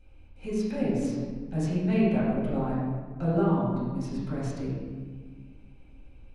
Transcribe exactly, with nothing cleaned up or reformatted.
His face, as he made that reply, alarmed Missus Presty.